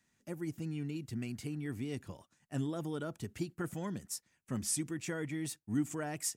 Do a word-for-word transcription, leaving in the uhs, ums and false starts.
Everything you need to maintain your vehicle and level it up to peak performance, from superchargers, roof racks,